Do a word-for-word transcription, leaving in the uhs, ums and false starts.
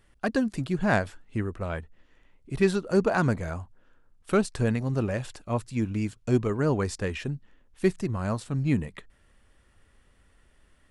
"I don't think you have," he replied. "It is at Oberammergau, first turning on the left after you leave Ober railway station, fifty miles from Munich."